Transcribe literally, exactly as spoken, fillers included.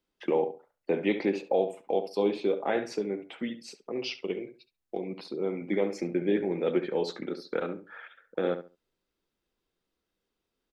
Schlau, der wirklich auf, auf solche einzelnen Tweets anspringt und ähm, die ganzen Bewegungen dadurch ausgelöst werden. Äh,